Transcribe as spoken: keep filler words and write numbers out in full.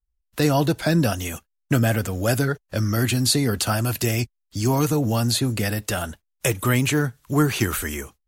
They all depend on you. No matter the weather, emergency, or time of day, you're the ones who get it done. At Grainger, we're here for you